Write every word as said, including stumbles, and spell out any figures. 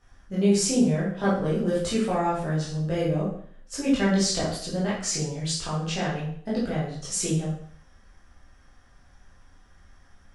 The new senior, Huntley, lived too far off for his lumbago, so he turned his steps to the next senior's, Tom Channing, and demanded to see him.